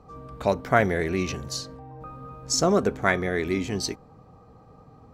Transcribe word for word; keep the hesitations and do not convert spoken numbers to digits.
called primary lesions. Some of the primary lesions